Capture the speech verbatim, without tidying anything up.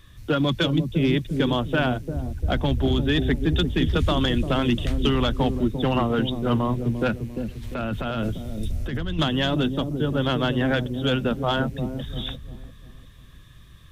ça m'a permis de créer puis de commencer à, à composer. Fait que tout s'est fait en même temps, l'écriture, la composition, l'enregistrement. Ça, ça, ça, c'était comme une manière de sortir de ma manière habituelle de faire. Puis